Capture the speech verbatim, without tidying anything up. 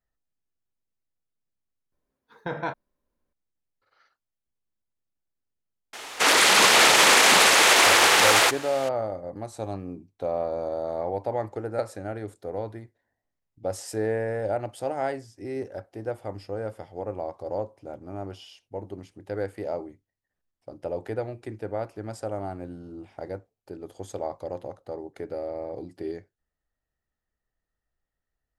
طب لو كده مثلا تا- هو طبعا كل ده سيناريو افتراضي، بس آه، انا بصراحة عايز ايه ابتدي افهم شوية في حوار العقارات، لان انا مش برضو مش متابع فيه قوي. فانت لو كده ممكن تبعت لي مثلا عن الحاجات اللي تخص العقارات اكتر وكده. قلت ايه؟